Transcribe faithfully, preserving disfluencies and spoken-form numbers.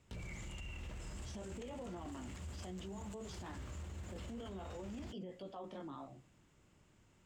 Sant Pere bon home, Sant Joan bon sant, que curen la ronya i de tot altre mal.